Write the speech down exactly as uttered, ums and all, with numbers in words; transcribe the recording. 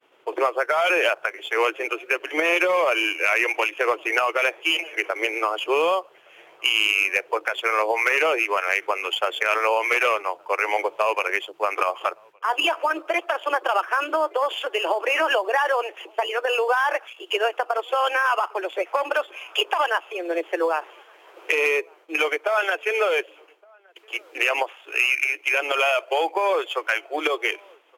pusimos a sacar hasta que llegó el ciento siete primero, al, había un policía consignado acá a la esquina que también nos ayudó, y después cayeron los bomberos, y bueno, ahí cuando ya llegaron los bomberos nos corrimos a un costado para que ellos puedan trabajar. Había, Juan, tres personas trabajando, dos de los obreros lograron salir del lugar y quedó esta persona bajo los escombros. ¿Qué estaban haciendo en ese lugar? Eh, lo que estaban haciendo es, digamos, ir tirándola de a poco. Yo calculo que